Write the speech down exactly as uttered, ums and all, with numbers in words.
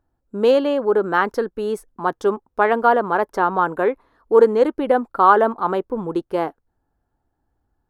மேலே ஒரு மான்டெல்பீஸ் மற்றும் பழங்கால மரச் சாமான்கள் ஒரு நெருப்பிடம் காலம் அமைப்பு முடிக்க.